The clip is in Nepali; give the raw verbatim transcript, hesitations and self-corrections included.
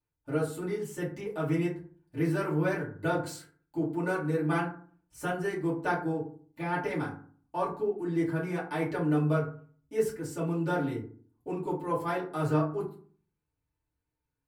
र सुनिल सेट्टी अभिनीत रिजर्भोयर डग्सको पुनर्निर्माण सञ्जय गुप्ताको काँटेमा अर्को उल्लेखनीय आइटम नम्बर इश्क समुन्दरले उनको प्रोफाइल अझ उच्च